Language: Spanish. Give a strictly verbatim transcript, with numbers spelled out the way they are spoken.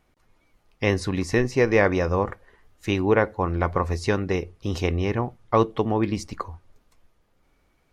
En su licencia de aviador figura con la profesión de ingeniero automovilístico.